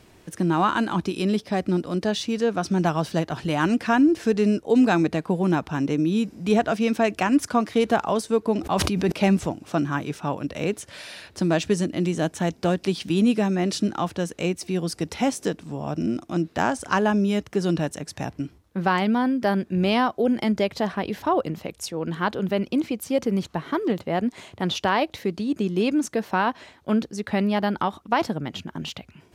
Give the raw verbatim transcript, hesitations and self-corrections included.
Jetzt genauer an, auch die Ähnlichkeiten und Unterschiede, was man daraus vielleicht auch lernen kann für den Umgang mit der Corona-Pandemie. Die hat auf jeden Fall ganz konkrete Auswirkungen auf die Bekämpfung von H I V und AIDS. Zum Beispiel sind in dieser Zeit deutlich weniger Menschen auf das AIDS-Virus getestet worden. Und das alarmiert Gesundheitsexperten. Weil man dann mehr unentdeckte H I V-Infektionen hat. Und wenn Infizierte nicht behandelt werden, dann steigt für die die Lebensgefahr und sie können ja dann auch weitere Menschen anstecken.